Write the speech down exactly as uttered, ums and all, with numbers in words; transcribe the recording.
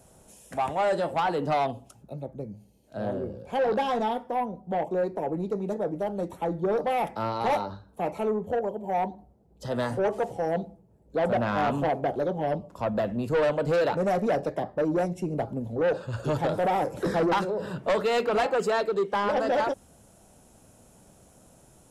หวังว่าเราจะคว้าเหรียญทองอันดับหนึ่งถ้าเราได้นะต้องบอกเลยต่อไปนี้จะมีนักแบดมินตันในไทยเยอะมากเพราะฝ่ายท่ารุพกเราก็พร้อมใช่ไหมโค้ชก็พร้อมเราแบบคอร์ดแบดแล้วก็พร้อมคอร์ดแบดมีทั่วทั้งประเทศอ่ะไม่แน่พี่อาจจะกลับไปแย่งชิงอันดับหนึ่งของโลกอีกครั้งก็ได้ใครรู้โอเคกดไลค์กดแชร์กดติดตามนะครับ